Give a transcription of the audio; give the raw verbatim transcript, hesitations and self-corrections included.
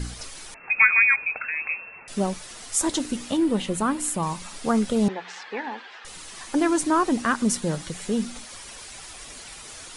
Well, such of the English as I saw weren't gay enough spirits, and there was not an atmosphere of defeat.